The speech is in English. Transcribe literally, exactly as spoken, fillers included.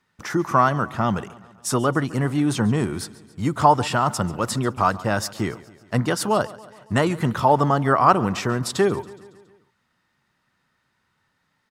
True crime or comedy, celebrity interviews or news, you call the shots on what's in your podcast queue. And guess what? Now you can call them on your auto insurance too.